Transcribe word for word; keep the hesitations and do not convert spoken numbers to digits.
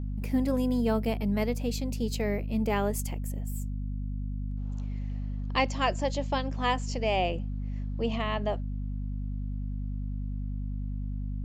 a Kundalini yoga and meditation teacher in Dallas, Texas. I taught such a fun class today. We had the